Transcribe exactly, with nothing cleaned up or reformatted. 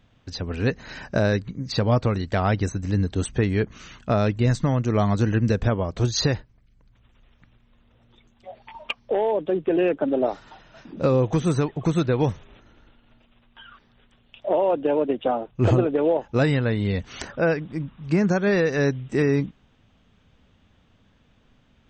Chabri, Shabatori, Dagis, the Linda to spay you against no Julang, Lim de Peva, to say. Oh, thank you, Candela. Oh, Kusu Devo. Oh, Devo de Cha, Devo. Lion, Lion. Gentare.